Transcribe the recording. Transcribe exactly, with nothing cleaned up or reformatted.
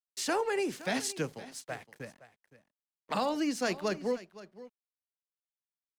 so many festivals back then. All these like like world